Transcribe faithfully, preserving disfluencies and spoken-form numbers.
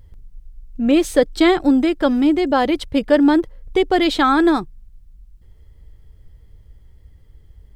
में सच्चैं उं'दे कम्में दे बारे च फिकरमंद ते परेशान आं।